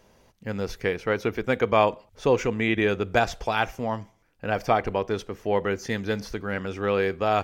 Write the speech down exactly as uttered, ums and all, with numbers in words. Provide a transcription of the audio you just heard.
in this case, right? So if you think about social media, the best platform, and I've talked about this before, but it seems Instagram is really the